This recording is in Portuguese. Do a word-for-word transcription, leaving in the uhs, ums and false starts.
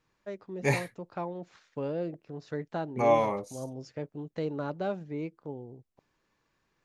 Aí começava a tocar um funk, um sertanejo, tipo, uma Nossa. música que não tem nada a ver com,